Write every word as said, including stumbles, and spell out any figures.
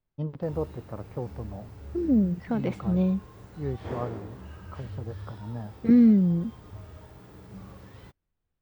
任天堂って言ったら京都のうん、そうでなんかすね。由緒ある会社ですからね。うん。